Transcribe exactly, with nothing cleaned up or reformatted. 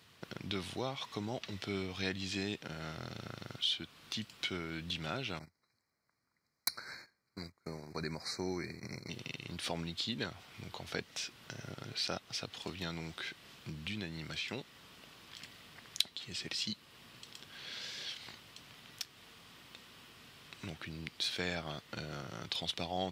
de voir comment on peut réaliser euh, ce type euh, d'image. Donc on voit des morceaux et, et une forme liquide. Donc en fait euh, ça, ça provient donc d'une animation qui est celle-ci. Donc une sphère euh, transparente